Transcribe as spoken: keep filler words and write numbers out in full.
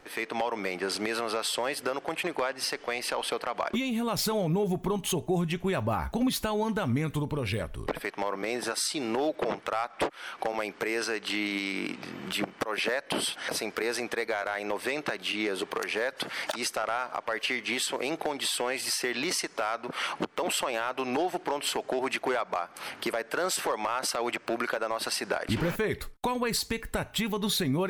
Prefeito Mauro Mendes, as mesmas ações, dando continuidade e sequência ao seu trabalho. E em relação ao novo pronto-socorro de Cuiabá, como está o andamento do projeto? O prefeito Mauro Mendes assinou o contrato com uma empresa de, de projetos. Essa empresa entregará em noventa dias o projeto e estará, a partir disso, em condições de ser licitado o tão sonhado novo pronto-socorro de Cuiabá, que vai transformar a saúde pública da nossa cidade. E prefeito, qual a expectativa do senhor